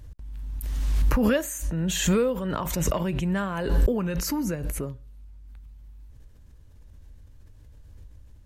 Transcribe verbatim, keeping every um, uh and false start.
Puristen schwören auf das Original ohne Zusätze.